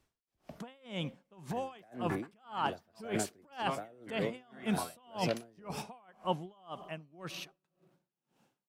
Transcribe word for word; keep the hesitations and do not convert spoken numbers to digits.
obeying the voice of God to express to Him in song your heart of love and worship.